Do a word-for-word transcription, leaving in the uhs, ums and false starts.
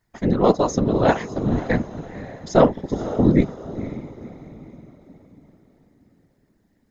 ان الوقت اصلا بيتغير حسب المكان بسبب الخطوط دي.